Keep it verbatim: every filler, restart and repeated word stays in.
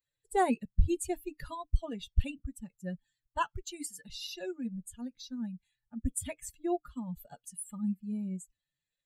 Today, a P T F E car polish paint protector that produces a showroom metallic shine and protects for your car for up to five years.